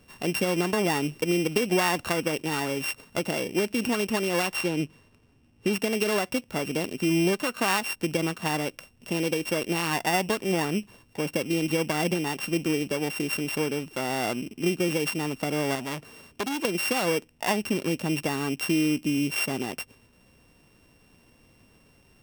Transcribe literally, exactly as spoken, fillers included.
until, number one, I mean, the big wild card right now is, okay, with the twenty twenty election, who's going to get elected president? If you look across the Democratic candidates right now, all but one, of course, that being Joe Biden, actually believe that we'll see some sort of um, legalization on the federal level. But even so, it ultimately comes down to the Senate.